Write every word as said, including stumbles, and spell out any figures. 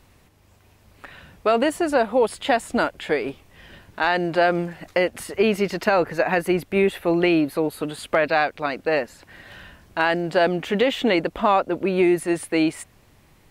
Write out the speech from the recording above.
Well, this is a horse chestnut tree, and um, it's easy to tell because it has these beautiful leaves all sort of spread out like this. And um, traditionally the part that we use is the